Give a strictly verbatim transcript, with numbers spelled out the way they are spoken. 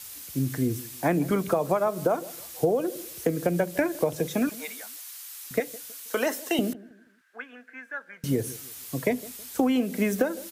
increase, and it will cover up the whole semiconductor cross-sectional area. Okay, so let's think we increase the V G S. Okay, so we increase the